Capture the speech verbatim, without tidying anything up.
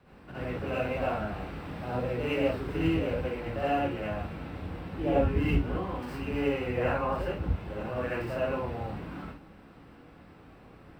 Esto también a aprender y a sufrir, a experimentar y a, y a vivir, ¿no? Así que vamos a hacerlo, vamos a realizarlo como